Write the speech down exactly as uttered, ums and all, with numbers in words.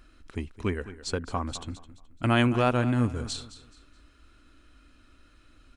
"Clear," said Coniston, "and I am glad I know this."